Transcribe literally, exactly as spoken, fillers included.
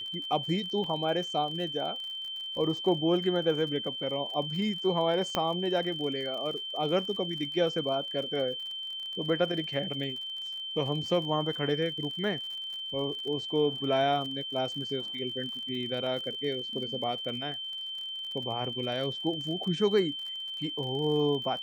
कि अभी तू हमारे सामने जा और उसको बोल कि मैं तेरे से ब्रेकअप कर रहा हूँ, अभी तू हमारे सामने जाके बोलेगा, और अगर तू कभी दिख गया उसे बात करते हुए तो बेटा तेरी खैर नहीं। तो हम सब वहाँ पे खड़े थे ग्रुप में, और उसको बुलाया हमने क्लास में से, उसकी गर्लफ्रेंड को कि इधर आ करके उसको जैसे बात करना है, उसको बाहर बुलाया। उसको वो खुश हो गई कि ओ बात